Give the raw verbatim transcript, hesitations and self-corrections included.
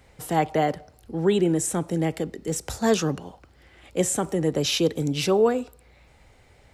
The fact that reading is something that could, is pleasurable. It's something that they should enjoy.